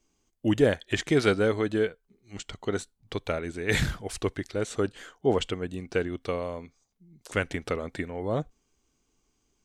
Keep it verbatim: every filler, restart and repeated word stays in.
Ugye? És képzeld el, hogy most akkor ez totál izé off-topic lesz, hogy olvastam egy interjút a Quentin Tarantinoval,